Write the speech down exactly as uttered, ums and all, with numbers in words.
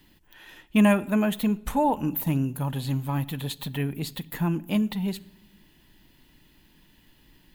You know, the most important thing God has invited us to do is to come into his